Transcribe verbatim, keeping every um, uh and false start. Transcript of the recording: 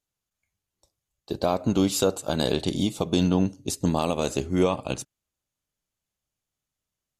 Der Datendurchsatz einer L T E-Verbindung ist normalerweise höher als